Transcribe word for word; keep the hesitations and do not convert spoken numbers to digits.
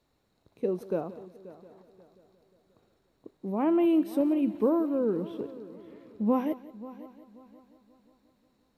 Okay, let's go. Why am I eating so many burgers? What?